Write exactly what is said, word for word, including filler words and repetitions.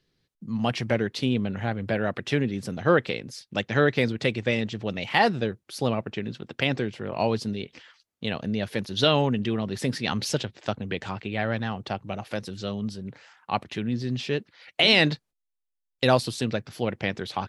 much better team and having better opportunities than the Hurricanes. Like the Hurricanes would take advantage of when they had their slim opportunities, but the Panthers were always in the, you know, in the offensive zone and doing all these things. See, I'm such a fucking big hockey guy right now. I'm talking about offensive zones and opportunities and shit. And it also seems like the Florida Panthers hockey